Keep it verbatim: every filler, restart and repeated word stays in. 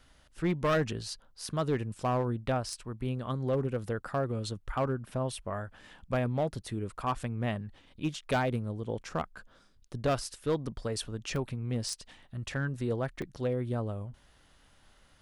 Three barges, smothered in flowery dust, were being unloaded of their cargoes of powdered felspar by a multitude of coughing men, each guiding a little truck. The dust filled the place with a choking mist and turned the electric glare yellow.